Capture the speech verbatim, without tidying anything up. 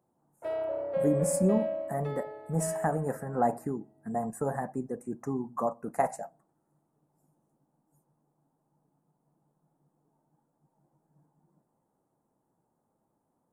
We miss you and miss having a friend like you, and I am so happy that you two got to catch up.